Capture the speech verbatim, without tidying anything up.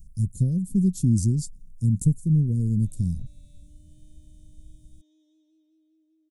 I called for the cheeses and took them away in a cab.